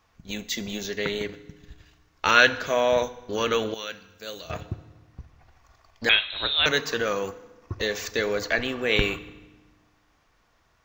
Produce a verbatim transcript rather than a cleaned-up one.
YouTube username OnCall one oh one Villa. Now, I wanted to know if there was any way